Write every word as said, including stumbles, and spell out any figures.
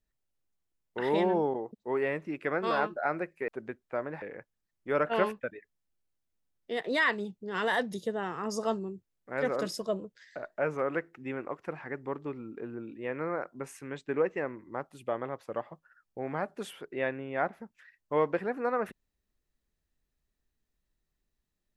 احيانا. اوه اوه يعني انت كمان اه. عند... عندك بتعملي حاجة يورا اه كرافتر يعني. يعني على قدي كده صغنن. عايز كرافتر اقول صغنن. عايز اقول لك دي من اكتر الحاجات برضو ال... ال... يعني انا بس مش دلوقتي، انا ما عدتش بعملها بصراحة، وما عدتش يعني عارفة، هو بخلاف ان انا ما